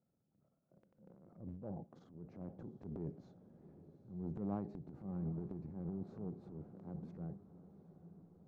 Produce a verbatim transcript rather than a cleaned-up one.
a box which I took to bits and was delighted to find that it had all sorts of abstract